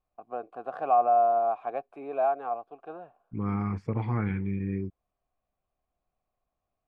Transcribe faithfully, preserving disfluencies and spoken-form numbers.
طب انت داخل على حاجات تقيلة يعني على طول كده؟ ما صراحة يعني